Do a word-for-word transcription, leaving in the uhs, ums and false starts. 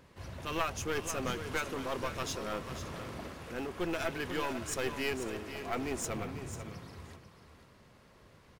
طلعت شوية سمك بعتهم بأربعتاشر ألف لأنه كنا قبل بيوم صيدين وعاملين سمك.